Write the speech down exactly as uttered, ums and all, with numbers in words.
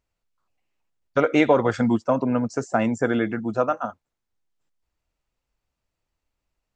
चलो एक और क्वेश्चन पूछता हूँ, तुमने मुझसे साइंस से रिलेटेड पूछा था ना।